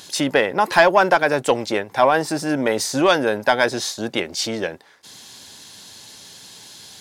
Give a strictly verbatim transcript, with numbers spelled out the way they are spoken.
七倍。那台湾大概在中间，台湾是是每十万人大概是十点七人。